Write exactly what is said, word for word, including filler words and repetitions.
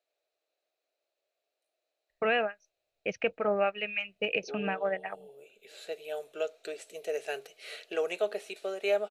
Pruebas. Es que probablemente es un mago del agua. Uy, eso sería un plot twist interesante. Lo único que sí podríamos